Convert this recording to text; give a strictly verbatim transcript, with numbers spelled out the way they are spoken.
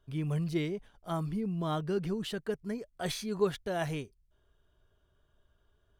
परवानगी म्हणजे आम्ही मागं घेऊ शकत नाही अशी गोष्ट आहे.